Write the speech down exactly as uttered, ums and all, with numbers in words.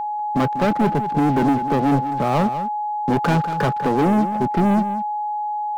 מצאתי את עצמי במסדרון צר, מוקף כפתורים, חוטים